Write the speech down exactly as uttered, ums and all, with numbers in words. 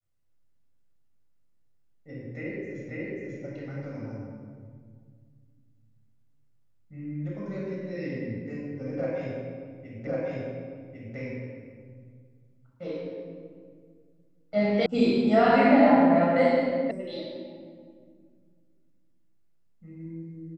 El té, el té te está quemando la mano. Mm, yo pondría aquí el té, la letra E. El té, E, el té. Sí. El té, sí, lleva tilde la primera T, ¿qué sería? Mm,